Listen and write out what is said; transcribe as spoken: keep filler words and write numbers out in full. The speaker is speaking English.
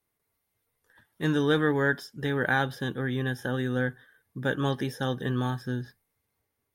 In the liverworts they were absent or unicellular, but multicelled in mosses.